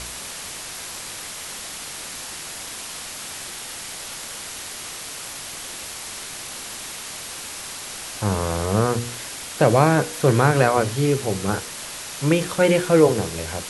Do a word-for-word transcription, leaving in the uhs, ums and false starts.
อ๋อแต่ว่าส่วนมากแล้วอ่ะพี่ผมอ่ะไม่ค่อยได้เข้าโรงหนังเลยครับ